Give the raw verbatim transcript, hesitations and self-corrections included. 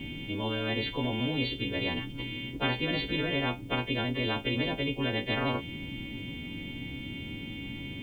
Mi modo de ver es como muy Spielbergiana. Para Steven Spielberg era prácticamente la primera película de terror